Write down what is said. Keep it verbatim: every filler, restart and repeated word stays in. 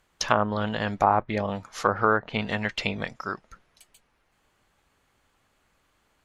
Tomlin and Bob Young for Hurricane Entertainment Group.